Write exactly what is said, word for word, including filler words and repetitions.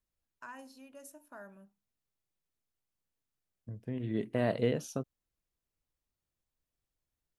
agir dessa forma. Entendi. É essa